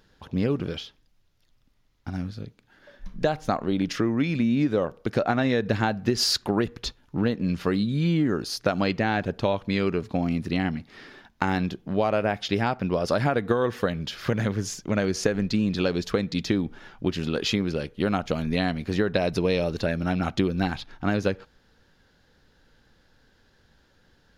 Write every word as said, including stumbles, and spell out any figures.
Put me out of it. And I was like, that's not really true really either. Because and I had had this script written for years that my dad had talked me out of going into the army. And what had actually happened was I had a girlfriend when I was when I was seventeen till I was twenty-two, which was she was like, you're not joining the army because your dad's away all the time and I'm not doing that. And I was like,